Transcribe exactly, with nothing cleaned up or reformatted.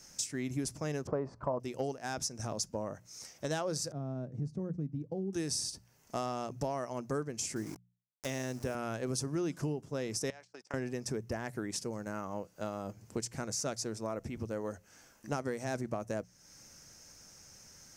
Street. He was playing in a place called the Old Absinthe House Bar. And that was uh, historically the oldest uh, bar on Bourbon Street. And uh, it was a really cool place. They actually turned it into a daiquiri store now, uh, which kind of sucks. There was a lot of people that were not very happy about that.